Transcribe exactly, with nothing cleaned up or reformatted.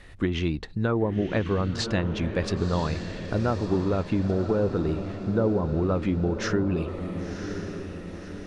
Brigitte, no one will ever understand you better than I. Another will love you more worthily. No one will love you more truly.